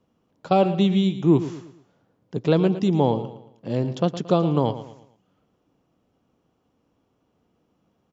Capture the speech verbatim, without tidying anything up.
Cardifi Grove, The Clementi Mall and Choa Chu Kang North.